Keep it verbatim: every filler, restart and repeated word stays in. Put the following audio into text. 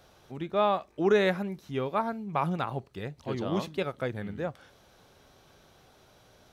우리가 올해 한 기여가 한 사십구 개, 거의 그렇죠. 오십 개 가까이 되는데요.